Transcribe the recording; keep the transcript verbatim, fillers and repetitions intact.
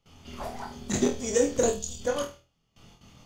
Respirei tranquilo.